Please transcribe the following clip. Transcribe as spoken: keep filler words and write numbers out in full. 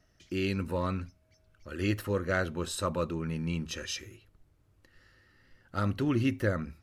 Én van, a létforgásból szabadulni nincs esély. Ám túl hitem,